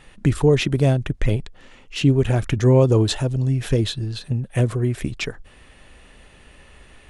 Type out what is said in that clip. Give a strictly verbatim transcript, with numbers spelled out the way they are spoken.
Before she began to paint, she would have to draw those heavenly faces in every feature.